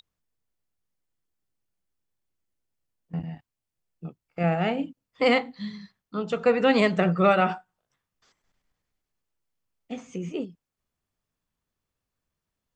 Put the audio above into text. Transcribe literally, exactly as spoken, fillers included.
Eh, ok. Non ci ho capito niente ancora. Eh sì, sì.